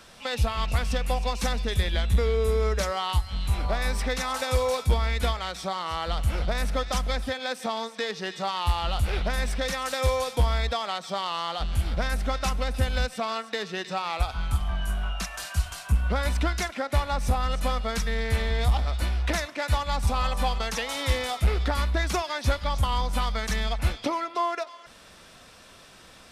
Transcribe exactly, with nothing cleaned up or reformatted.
Mais en principe mon conseil c'est le murderer. Est-ce qu'il y a des hauts points dans la salle? Est-ce que t'apprécies le son digital? Est-ce qu'il y a des hauts points dans la salle? Est-ce que t'apprécies le son digital? Est-ce que quelqu'un dans la salle peut venir? Quelqu'un dans la salle peut me dire quand tes oranges commencent à venir? Tout le monde